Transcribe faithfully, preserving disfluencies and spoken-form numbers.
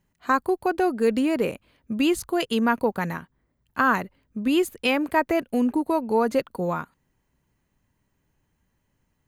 ᱦᱟᱠᱩ ᱠᱚᱫᱚ ᱜᱟᱹᱰᱭᱟᱹ ᱨᱮ ᱵᱤᱥ ᱠᱚ ᱮᱢᱟ ᱠᱚ ᱠᱟᱱᱟ ᱟᱨ ᱵᱤᱥ ᱮᱢ ᱠᱟᱛᱮᱫ ᱩᱱᱠᱩ ᱠᱚ ᱜᱚᱡ ᱮᱫ ᱠᱚᱣᱟ ᱾